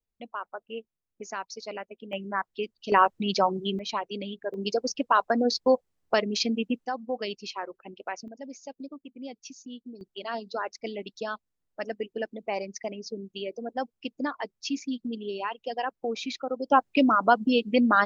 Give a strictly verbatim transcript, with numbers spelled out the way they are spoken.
अपने पापा के हिसाब से चला था कि नहीं मैं आपके खिलाफ नहीं जाऊंगी, मैं शादी नहीं करूंगी। जब उसके पापा ने उसको परमिशन दी थी तब वो गई थी शाहरुख खान के पास में। मतलब इससे अपने को कितनी अच्छी सीख मिलती है ना, जो आजकल लड़कियां मतलब बिल्कुल अपने पेरेंट्स का नहीं सुनती है। तो मतलब कितना अच्छी सीख मिली है यार कि अगर आप कोशिश करोगे तो आपके माँ बाप भी एक दिन मान